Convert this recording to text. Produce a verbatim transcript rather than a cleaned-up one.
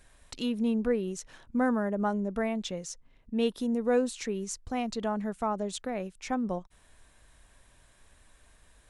The evening breeze murmured among the branches, making the rose trees planted on her father's grave tremble.